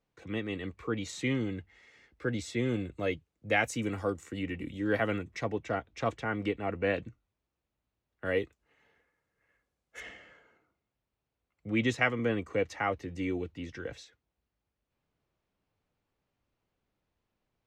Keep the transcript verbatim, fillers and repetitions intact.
commitment. And pretty soon, pretty soon, like, that's even hard for you to do. You're having a trouble, tr- tough time getting out of bed. All right. We just haven't been equipped how to deal with these drifts.